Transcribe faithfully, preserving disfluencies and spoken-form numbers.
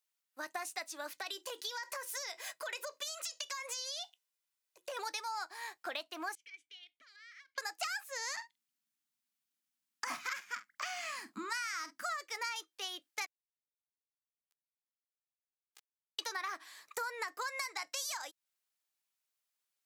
私たちは二人、敵は多数。これぞピンチって感じ？でもでも、これってもしかしてパワーアップのチャンス？あはは。まあ、怖くないって言ったら、なら、どんな困難だってよ。